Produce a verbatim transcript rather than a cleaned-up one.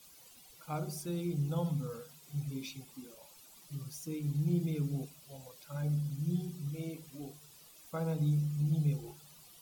How to say number in Haitian Creole? You will say numéro. One more time, numéro. Finally, numéro.